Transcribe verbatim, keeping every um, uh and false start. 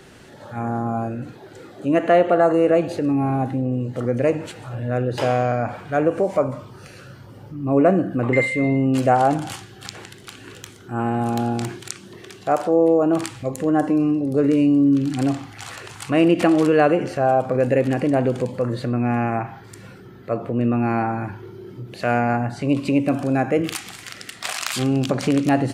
Uh, ingat tayo palagi ride sa mga ating pagdadrive, lalo sa lalo po pag maulan at madulas yung daan. Uh, tapo ano, wag po nating ugaling ano, mainit ang ulo lagi sa pagdadrive natin, lalo po pag sa mga pag po may mga sa singit-singit lang po natin, yung pagsingit natin